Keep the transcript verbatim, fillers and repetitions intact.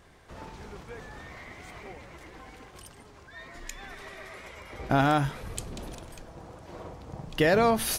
Uh, get off